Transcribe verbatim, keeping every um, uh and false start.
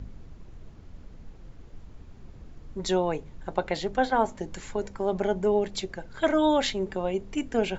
джой а покажи пожалуйста эту фотку лабрадорчика хорошенького и ты тоже